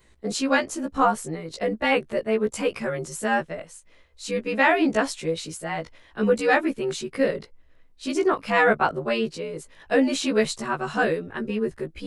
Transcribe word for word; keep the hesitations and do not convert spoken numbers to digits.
and she went to the parsonage and begged that they would take her into service. She would be very industrious, she said, and would do everything she could. She did not care about the wages, only she wished to have a home and be with good people.